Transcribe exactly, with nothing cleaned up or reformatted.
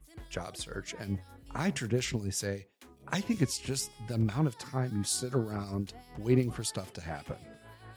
job search. And I traditionally say, I think it's just the amount of time you sit around waiting for stuff to happen.